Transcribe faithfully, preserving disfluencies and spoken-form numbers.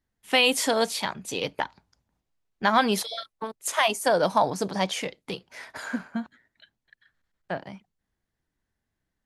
飞车抢劫党。然后你说菜色的话，我是不太确定。对，